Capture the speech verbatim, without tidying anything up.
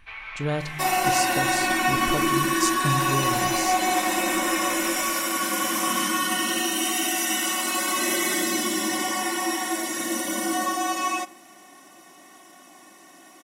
Dread, disgust, repugnance, and weariness.